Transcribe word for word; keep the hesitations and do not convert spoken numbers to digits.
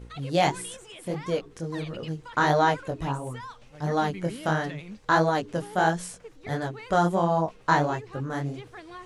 Yes, said Dick deliberately. I like the power. I like the fun. I like the fuss. And above all, I like the money.